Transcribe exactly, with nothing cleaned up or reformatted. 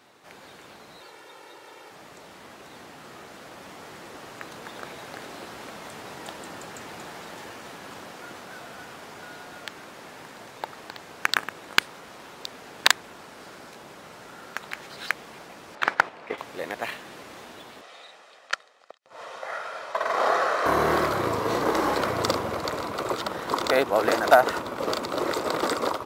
Oke, balik na ta. Oke, balik na ta.